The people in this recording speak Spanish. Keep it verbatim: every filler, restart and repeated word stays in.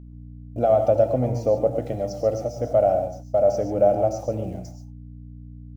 La batalla comenzó por pequeñas fuerzas separadas para asegurar las colinas.